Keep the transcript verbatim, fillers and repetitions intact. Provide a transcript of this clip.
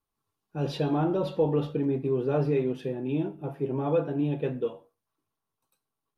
El xaman dels pobles primitius d'Àsia i Oceania afirmava tenir aquest do.